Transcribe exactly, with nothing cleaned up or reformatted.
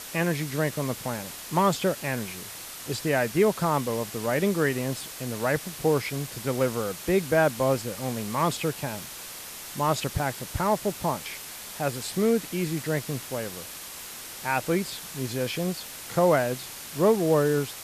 energy drink on the planet. Monster Energy. It's the ideal combo of the right ingredients in the right proportion to deliver a big bad buzz that only Monster can. Monster packs a powerful punch, has a smooth, easy drinking flavor. Athletes, musicians, co-eds, road warriors,